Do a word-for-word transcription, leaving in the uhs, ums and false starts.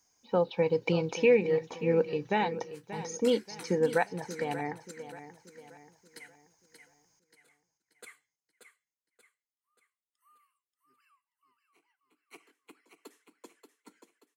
filtrated the interior through a vent and sneaked to the retina scanner.